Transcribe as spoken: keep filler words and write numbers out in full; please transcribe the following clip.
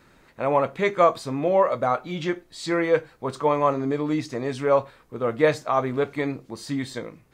And I want to pick up some more about Egypt, Syria, what's going on in the Middle East and Israel with our guest, Avi Lipkin. We'll see you soon.